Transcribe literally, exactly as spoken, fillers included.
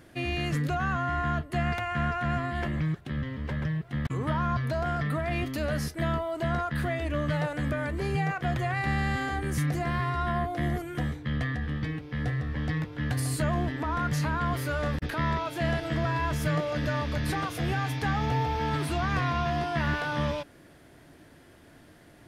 Rob the grave to snow the cradle and burn the evidence down. Soapbox house of cards and glass, so don't go tossing your stones around.